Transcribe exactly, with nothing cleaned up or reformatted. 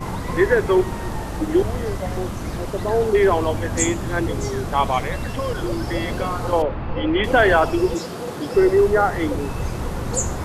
၄၃လူဦးရေပေါင်းတစ်သောင်းလေးထောင်လောက်နဲ့သေးစခန်းတွေကိုထားပါတယ်အချို့လူတွေကတော့ဒီနိစ္စရာသူဒီဆွေမျိုးများအိမ်ကို